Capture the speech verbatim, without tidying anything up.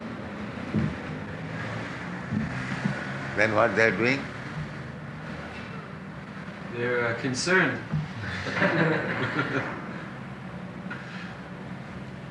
Then what they are doing? They're uh, concerned.